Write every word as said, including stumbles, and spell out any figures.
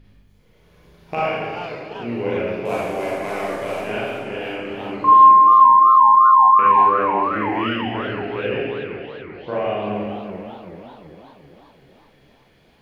Hi, I'm with black and white power dot net, and I'm from U V from